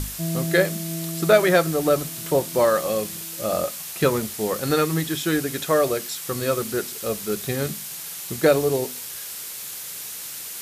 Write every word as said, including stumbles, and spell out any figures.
Okay, so that we have in the eleventh to twelfth bar of uh, Killing Floor. And then let me just show you the guitar licks from the other bits of the tune. We've got a little